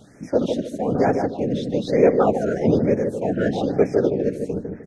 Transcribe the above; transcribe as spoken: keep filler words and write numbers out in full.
çalışırsan, gerçekten işte şey yaparsın, emek verirsen her şeyi başarabilirsin.